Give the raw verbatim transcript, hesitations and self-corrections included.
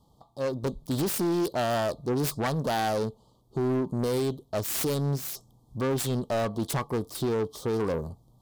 Uh, but did you see? Uh, there was one guy who made a Sims version of the Chocolatier trailer.